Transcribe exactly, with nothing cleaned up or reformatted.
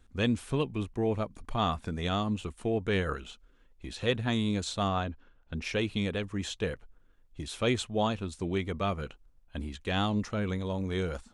Then Philip was brought up the path in the arms of four bearers, his head hanging aside and shaking at every step, his face white as the wig above it, and his gown trailing along the earth.